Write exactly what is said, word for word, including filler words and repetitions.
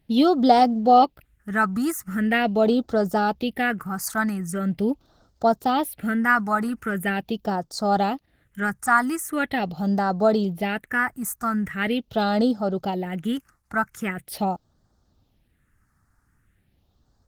यो ब्ल्याक बक र बीसभन्दा बढी प्रजातिका घस्रने जन्तु, पचासभन्दा बढी प्रजातिका चरा र चालिसवटा भन्दा बढी जातका स्तनधारी प्राणीहरूका लागि प्रख्यात छ।